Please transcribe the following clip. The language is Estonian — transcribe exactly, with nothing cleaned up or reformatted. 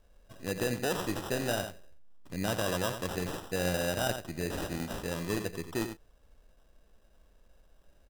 ja Sten Bossis selle nädala vastasest rääkides siis üritas, et